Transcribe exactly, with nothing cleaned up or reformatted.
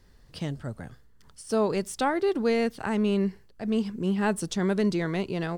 CAN program? So it started with, I mean, I mean, me had a term of endearment, you know,